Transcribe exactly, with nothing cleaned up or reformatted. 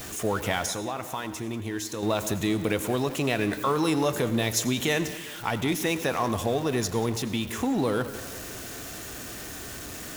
forecast. So a lot of fine tuning here still left to do, but if we're looking at an early look of next weekend, I do think that on the whole it is going to be cooler